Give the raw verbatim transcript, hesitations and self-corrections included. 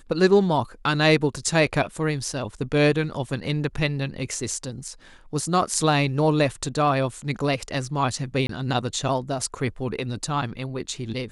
but Little Mok, unable to take up for himself the burden of an independent existence, was not slain nor left to die of neglect as might have been another child thus crippled in the time in which he lived.